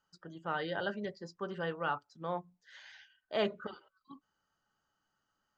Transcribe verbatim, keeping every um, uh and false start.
Spotify, alla fine c'è Spotify Wrapped, no? Ecco,